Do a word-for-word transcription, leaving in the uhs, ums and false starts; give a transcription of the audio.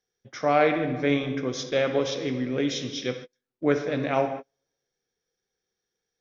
He tried in vain to establish a relationship with an alcoholic.